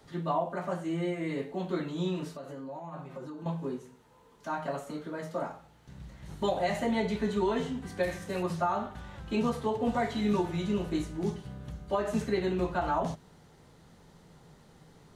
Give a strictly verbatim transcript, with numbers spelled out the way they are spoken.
tribal para fazer contorninhos, fazer nome, fazer alguma coisa, tá? Que ela sempre vai estourar. Bom, essa é a minha dica de hoje, espero que vocês tenham gostado. Quem gostou, compartilhe meu vídeo no Facebook, pode se inscrever no meu canal.